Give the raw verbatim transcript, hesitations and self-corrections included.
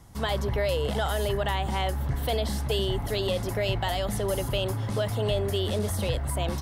My degree, not only would I have finished the three-year degree, but I also would have been working in the industry at the same time.